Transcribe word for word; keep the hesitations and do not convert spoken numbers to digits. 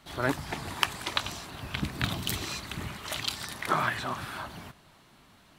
Right. Oh, he's off.